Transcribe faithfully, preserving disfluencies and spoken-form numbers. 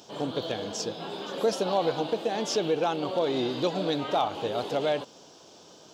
competenze. Queste nuove competenze verranno poi documentate attraverso